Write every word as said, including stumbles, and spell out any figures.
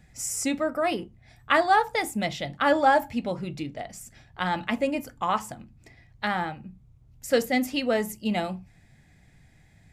Super great. I love this mission. I love people who do this. Um, I think it's awesome. Um, so since he was, you know,